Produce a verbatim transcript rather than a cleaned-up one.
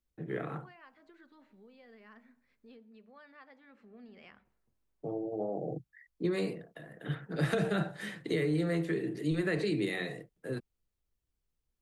感觉啊。不会啊，他就是做服务业的呀，你你不问他，他就是服务你的呀。哦，因为呃，也因为这，因为在这边。